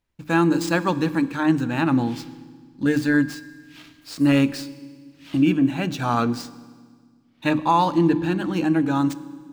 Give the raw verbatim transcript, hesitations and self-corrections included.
He found that several different kinds of animals, lizards, snakes, and even hedgehogs, have all independently undergone